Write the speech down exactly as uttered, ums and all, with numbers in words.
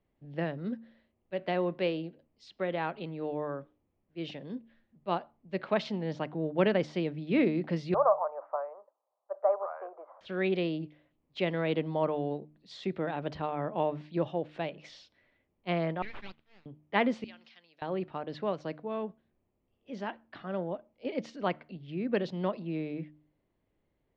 them, but they would be spread out in your vision. But the question is like, well, what do they see of you? Because you're not on your phone, but they will right. see this three D generated model, super avatar of your whole face. And that is the uncanny valley part as well. It's like, well, is that kind of what, it's like you, but it's not you.